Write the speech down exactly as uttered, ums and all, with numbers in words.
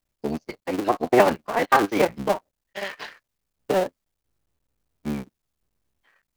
书写，等于说不会很快，他自己也不懂。对，嗯，